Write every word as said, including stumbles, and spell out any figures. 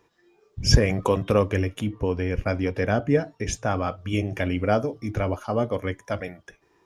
Se encontró que el equipo de radioterapia estaba bien calibrado y trabajaba correctamente.